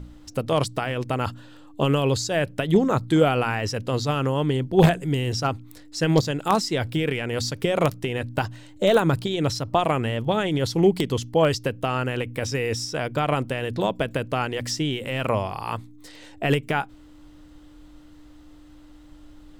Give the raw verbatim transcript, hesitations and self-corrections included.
sitä torstai-iltana on ollut se, että junatyöläiset on saanut omiin puhelimiinsa semmoisen asiakirjan, jossa kerrottiin, että elämä Kiinassa paranee vain, jos lukitus poistetaan, eli siis karanteenit lopetetaan ja Xi eroaa. Eli